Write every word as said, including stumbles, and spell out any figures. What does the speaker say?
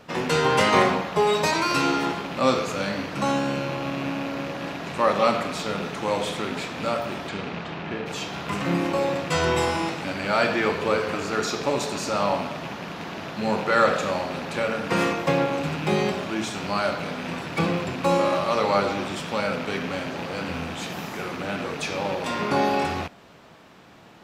Another thing, as far as I'm concerned, the twelve string should not be tuned to pitch. And the ideal play, because they're supposed to sound more baritone than tenor, at least in my opinion. Uh, otherwise, you're just playing a big mandolin and you should get a mandocello.